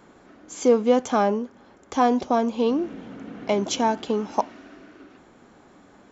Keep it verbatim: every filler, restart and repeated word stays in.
Sylvia Tan Tan Thuan Heng and Chia Keng Hock